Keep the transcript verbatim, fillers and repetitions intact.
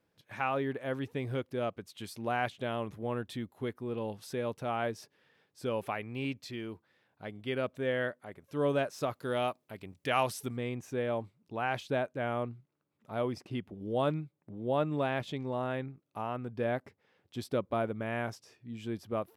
halyard, everything hooked up. It's just lashed down with one or two quick little sail ties. So if I need to, I can get up there, I can throw that sucker up, I can douse the mainsail, lash that down. I always keep one one lashing line on the deck, just up by the mast. Usually it's about